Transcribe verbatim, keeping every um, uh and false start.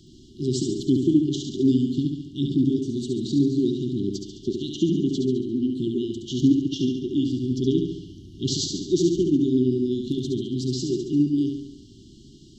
As I said, it's been fully registered in the U K and converted as well. Some of the have had, but actually motorway in U K rail is just not a cheap or easy thing to do. It's just, this is probably the only one in the U K as well. As I said, in the